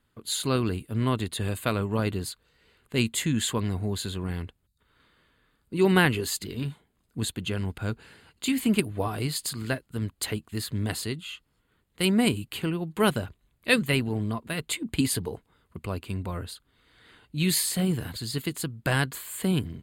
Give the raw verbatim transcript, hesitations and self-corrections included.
slowly and nodded to her fellow riders. They too swung their horses around. "Your Majesty," whispered General Poe, "do you think it wise to let them take this message? They may kill your brother." "Oh, they will not. They're too peaceable," replied King Boris. "You say that as if it's a bad thing,"